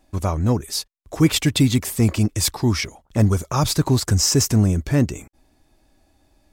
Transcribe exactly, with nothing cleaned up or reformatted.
without notice. Quick strategic thinking is crucial, and with obstacles consistently impending,